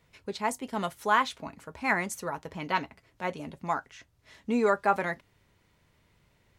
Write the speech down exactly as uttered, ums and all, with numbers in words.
which has become a flashpoint for parents throughout the pandemic by the end of March. New York Governor